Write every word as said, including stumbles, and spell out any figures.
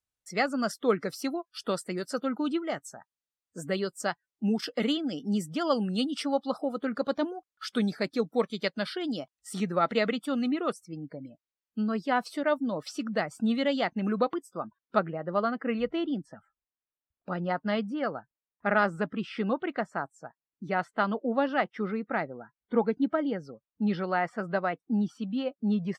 Связано столько всего, что остается только удивляться. Сдается, муж Рины не сделал мне ничего плохого только потому, что не хотел портить отношения с едва приобретенными родственниками. Но я все равно всегда с невероятным любопытством поглядывала на крылья тайринцев. Понятное дело, раз запрещено прикасаться, я стану уважать чужие правила, трогать не полезу, не желая создавать ни себе, ни